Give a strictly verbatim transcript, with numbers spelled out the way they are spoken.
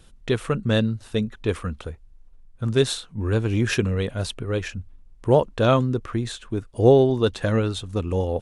different men think differently, and this revolutionary aspiration brought down the priest with all the terrors of the law